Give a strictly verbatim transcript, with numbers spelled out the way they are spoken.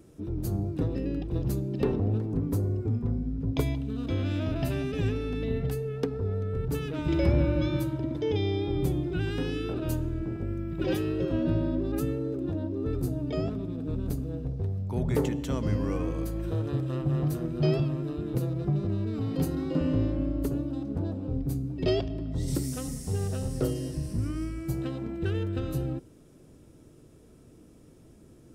Go get your tummy rubbed.